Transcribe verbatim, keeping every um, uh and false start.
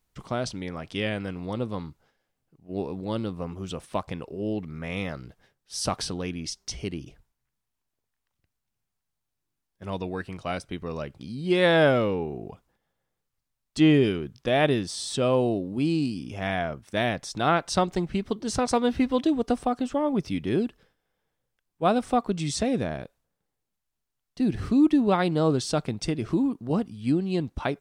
class and being like, yeah, and then one of them, one of them who's a fucking old man sucks a lady's titty. And all the working class people are like, yo, dude, that is so we have. That's not something people, it's not something people do. What the fuck is wrong with you, dude? Why the fuck would you say that? Dude, who do I know that's sucking titty? Who, what union pipe